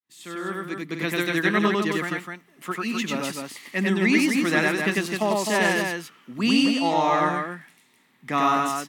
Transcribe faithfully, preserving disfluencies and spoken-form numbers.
serve because they're, they're going to look different for each of us. And the reason for that is because Paul says, we are God's